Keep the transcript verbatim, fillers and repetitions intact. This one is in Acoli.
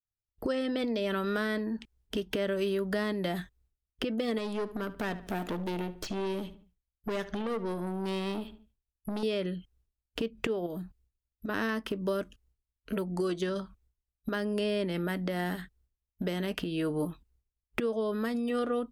Kwer me nino man kiketo i Uganda ki bene yub mapat pat obedo tye wek lobo onge myel ki tuko ma a ki bot lugojo ma ngene mada bene kiyubo. Tuko ma nyuto